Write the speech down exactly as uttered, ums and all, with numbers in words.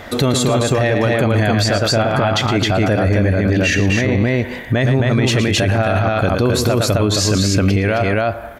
दोस्तों स्वागत है, वेलकम है आप सबका आज की गाता रहे मेरा दिल शो में। मैं हूं हमेशा की तरह आपका दोस्त आपका होस्ट समीर खेरा।